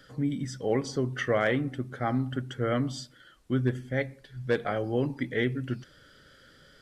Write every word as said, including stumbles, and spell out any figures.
Part of me is also trying to come to terms with the fact that I won't be able to